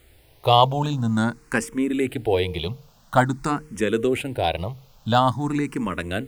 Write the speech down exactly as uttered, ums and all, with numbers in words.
കാബൂളിൽ നിന്ന് കശ്മീരിലേക്ക് പോയെങ്കിലും കടുത്ത ജലദോഷം കാരണം ലാഹോറിലേക്ക് മടങ്ങാൻ